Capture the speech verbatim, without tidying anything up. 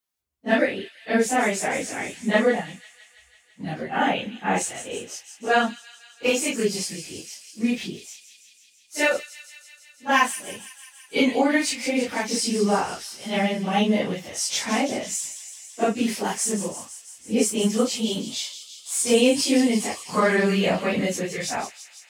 Number eight. Oh, sorry, sorry, sorry. Number nine. Number nine. I said eight. Well, basically just repeat. Repeat. So, lastly, in order to create a practice you love and are in alignment with this, try this. But be flexible, because things will change. Stay in tune and set quarterly appointments with yourself.